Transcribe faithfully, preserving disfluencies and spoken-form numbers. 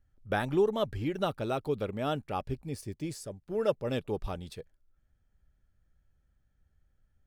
બેંગ્લોરમાં ભીડના કલાકો દરમિયાન ટ્રાફિકની સ્થિતિ સંપૂર્ણપણે તોફાની છે.